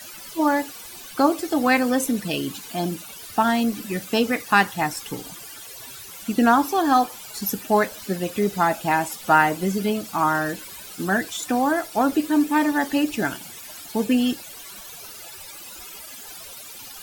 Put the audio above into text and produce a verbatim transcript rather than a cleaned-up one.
Or go to the Where to Listen page and find your favorite podcast tool. You can also help to support the Victory Podcast by visiting our merch store or become part of our Patreon. We'll be